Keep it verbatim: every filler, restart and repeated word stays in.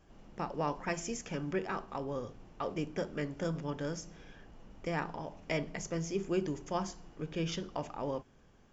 But while crises can break out our outdated mental models, they are an expensive way to force recreation of our